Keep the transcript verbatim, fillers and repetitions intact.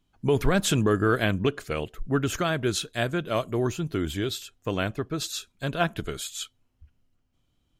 Both Ratzenberger and Blichfeldt were described as avid outdoors enthusiasts, philanthropists, and activists.